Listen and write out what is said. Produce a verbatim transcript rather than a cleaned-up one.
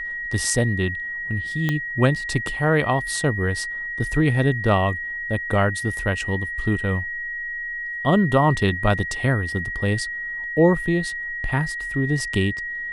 descended when he went to carry off Cerberus, the three-headed dog that guards the threshold of Pluto. Undaunted by the terrors of the place, Orpheus passed through this gate